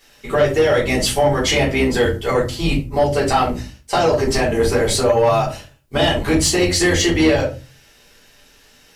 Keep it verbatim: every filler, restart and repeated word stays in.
right there against former champions or, or key multi-time title contenders there. So, uh, man, good stakes there. Should be a